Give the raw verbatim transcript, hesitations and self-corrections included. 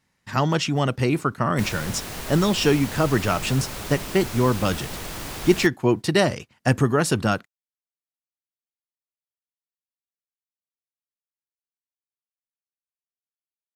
how much you want to pay for car insurance, and they'll show you coverage options that fit your budget. Get your quote today at Progressive dot com.